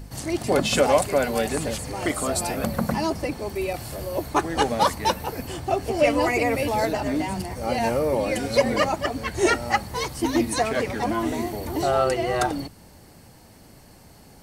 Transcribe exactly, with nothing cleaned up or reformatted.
Well, it shut off right away, didn't it? Pretty close to it. I don't think we'll be up for a little while. We will out again. Hopefully, if you ever want to go to Florida, they're down there. I yeah. know. You're I very welcome. Uh, you need to check your mounting poles. Oh, yeah.